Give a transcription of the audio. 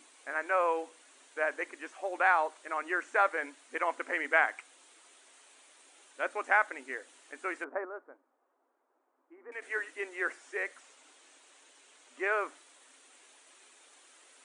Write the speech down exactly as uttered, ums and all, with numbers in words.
and I know that they could just hold out, and on year seven, they don't have to pay me back. That's what's happening here. And so he says, hey, listen, even if you're in year six, give